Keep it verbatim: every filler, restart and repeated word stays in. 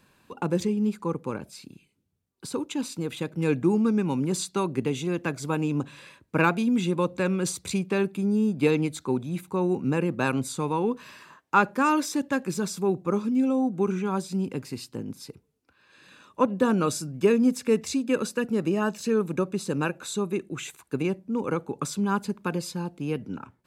a veřejných korporací. Současně však měl dům mimo město, kde žil takzvaným pravým životem s přítelkyní dělnickou dívkou Mary Burnsovou a kál se tak za svou prohnilou buržoazní existenci. Oddanost dělnické třídě ostatně vyjádřil v dopise Marxovi už v květnu roku osmnáct set padesát jedna.